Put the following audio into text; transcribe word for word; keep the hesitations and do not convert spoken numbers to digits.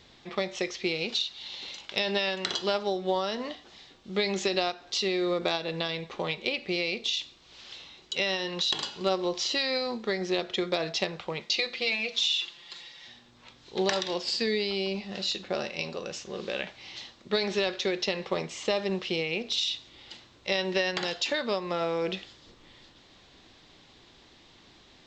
nine point six pH, and then level one brings it up to about a nine point eight pH, and level two brings it up to about a ten point two pH. Level three, I should probably angle this a little better, brings it up to a ten point seven pH, and then the turbo mode